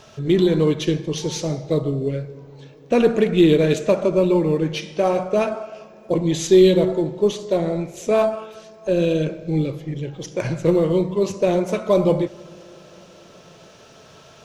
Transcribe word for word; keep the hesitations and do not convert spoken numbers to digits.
millenovecentosessantadue. Tale preghiera è stata da loro recitata ogni sera con costanza, eh, non la figlia Costanza, ma con costanza, quando abitavano